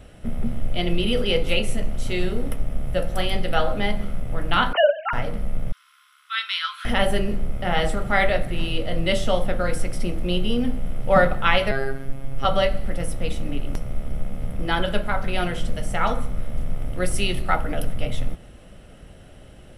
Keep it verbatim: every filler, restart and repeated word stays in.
and immediately adjacent to the planned development were not notified by mail as, in, uh, as required of the initial February sixteenth meeting or of either public participation meetings. None of the property owners to the south received proper notification.